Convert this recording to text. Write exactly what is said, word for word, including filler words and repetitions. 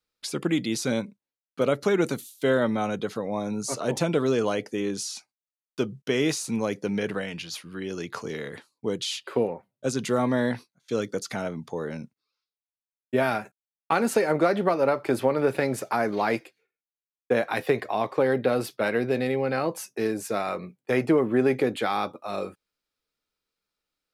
They're pretty decent, but I've played with a fair amount of different ones. Oh, cool. I tend to really like these. The bass and like the mid range is really clear, which cool. As a drummer, I feel like that's kind of important. Yeah. Honestly, I'm glad you brought that up because one of the things I like that I think All Clear does better than anyone else is um, they do a really good job of